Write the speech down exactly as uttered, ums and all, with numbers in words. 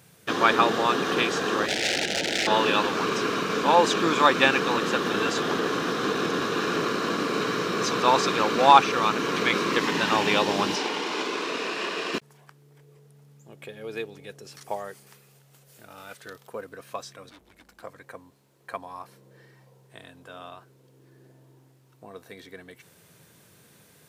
By how long the case is right. All the other ones. All the screws are identical except for this one. This one's also got a washer on it, which makes it different than all the other ones. Okay, I was able to get this apart uh, after quite a bit of fussing. I was able to get the cover to come come off, and uh, one of the things you're going to make